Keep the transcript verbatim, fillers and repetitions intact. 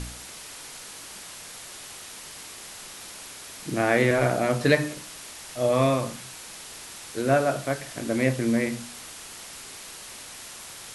ما هي انا قلت لك. اه. لا لا، فاكهة ده مية في المية.